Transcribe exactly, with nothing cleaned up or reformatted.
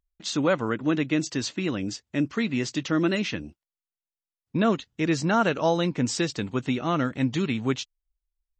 whatsoever it went against his feelings and previous determination. Note, it is not at all inconsistent with the honor and duty which